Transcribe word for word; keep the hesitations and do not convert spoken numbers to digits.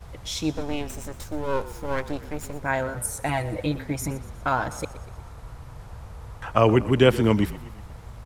she believes is a tool for decreasing violence and increasing uh, safety. Uh, we're, we're definitely going to be